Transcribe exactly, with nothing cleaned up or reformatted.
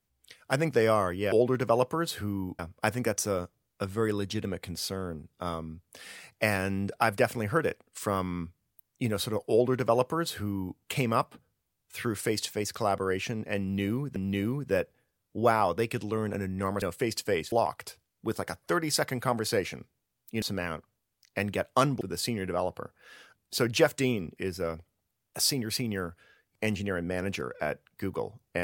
I think they are, yeah. Older developers who, I think that's a, a very legitimate concern. Um, and I've definitely heard it from, you know, sort of older developers who came up through face-to-face collaboration and knew, knew that, wow, they could learn an enormous, you know, face-to-face locked with like a thirty second conversation, you know, amount and get unbelievable with a senior developer. So Jeff Dean is a, a senior, senior engineer and manager at Google. And